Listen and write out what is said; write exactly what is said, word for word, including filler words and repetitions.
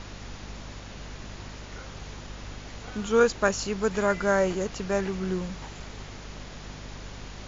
джой спасибо дорогая я тебя люблю